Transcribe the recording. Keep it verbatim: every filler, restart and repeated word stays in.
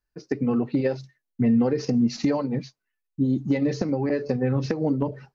tecnologías, menores emisiones, y, y en ese me voy a detener un segundo,